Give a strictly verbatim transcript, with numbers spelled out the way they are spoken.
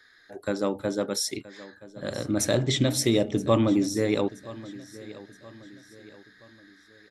وكذا وكذا، بس آه، ما سألتش نفسي هي بتتبرمج ازاي او